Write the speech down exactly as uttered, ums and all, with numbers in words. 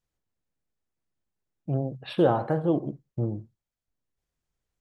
嗯，是啊，但是我嗯。